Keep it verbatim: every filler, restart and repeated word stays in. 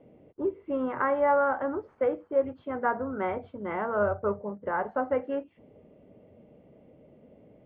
Enfim, aí ela, eu não sei se ele tinha dado match nela, foi o contrário, só sei que